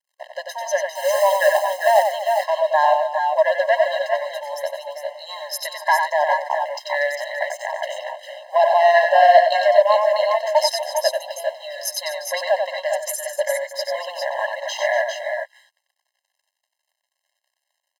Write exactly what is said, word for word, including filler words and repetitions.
the tools are no longer on that become about what are the regulatory tools that we use to track down economic terrors and price gouging? What are the anti-monopoly and antitrust tools that we can use to break up big businesses that are exploiting their market share?